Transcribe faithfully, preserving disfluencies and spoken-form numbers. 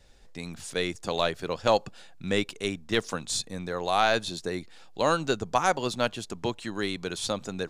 faith to life. It'll help make a difference in their lives as they learn that the Bible is not just a book you read, but it's something that